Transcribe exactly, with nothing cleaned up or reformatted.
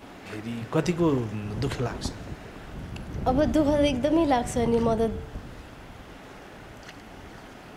फेरि कतिको दुःख लाग्छ? अब दुःख एकदमै लाग्छ नि। म त